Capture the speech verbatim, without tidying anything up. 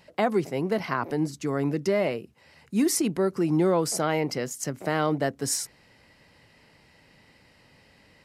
everything that happens during the day. U C Berkeley neuroscientists have found that the